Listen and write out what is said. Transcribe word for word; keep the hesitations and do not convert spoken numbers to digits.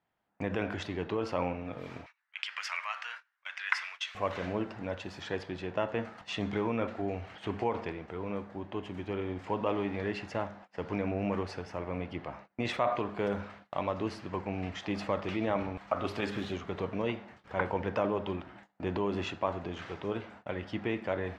ne dăm câștigător sau un echipă salvată. Mai trebuie să muncim foarte mult în aceste șaisprezece etape și împreună cu suporterii, împreună cu toți iubitorii fotbalului din Reșița, să punem umărul să salvăm echipa. Nici faptul că am adus, după cum știți foarte bine, am adus treisprezece jucători noi, care completa lotul de douăzeci și patru de jucători al echipei, care